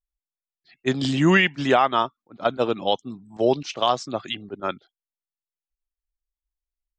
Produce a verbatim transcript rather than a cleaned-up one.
In Ljubljana und anderen Orten wurden Straßen nach ihm benannt.